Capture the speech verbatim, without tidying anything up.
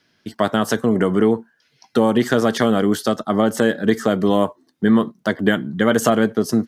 těch patnáct sekund k dobru, to rychle začalo narůstat a velice rychle bylo mimo tak devadesát devět procent